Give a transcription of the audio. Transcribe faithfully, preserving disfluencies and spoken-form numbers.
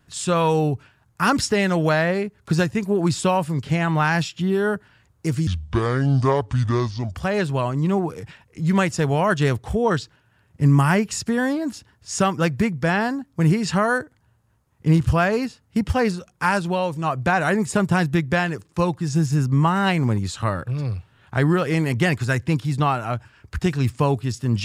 So I'm staying away because I think what we saw from Cam last year, if he's banged up, he doesn't play as well. And you know, you might say, well, R J, of course, in my experience, some like Big Ben, when he's hurt and he plays, he plays as well, if not better. I think sometimes Big Ben, it focuses his mind when he's hurt. Mm. I really, and again, because I think he's not uh, particularly focused in